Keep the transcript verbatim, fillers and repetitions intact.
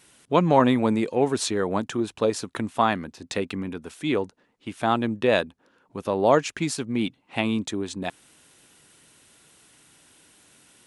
One morning when the overseer went to his place of confinement to take him into the field, he found him dead, with a large piece of meat hanging to his neck.